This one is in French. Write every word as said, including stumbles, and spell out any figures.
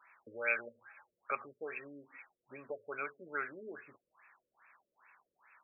Ouais, bon, quand il s'agit d'une personne aussi jolie, aussi